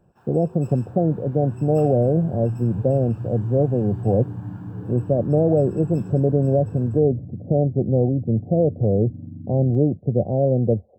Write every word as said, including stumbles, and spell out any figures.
The Russian complaint against Norway, as the Barents Observer reports, is that Norway isn't permitting Russian goods to transit Norwegian territory en route to the island of